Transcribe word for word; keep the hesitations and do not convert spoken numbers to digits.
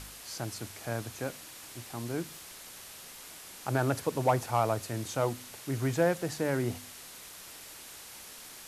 sense of curvature you can do. And then let's put the white highlight in. So we've reserved this area